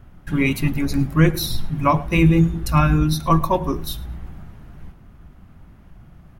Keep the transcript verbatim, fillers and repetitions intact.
Created using bricks, block paving, tiles or cobbles.